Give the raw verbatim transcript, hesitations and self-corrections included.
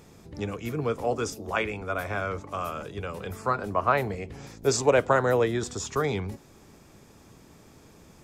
You know, even with all this lighting that I have, uh, you know, in front and behind me, this is what I primarily use to stream.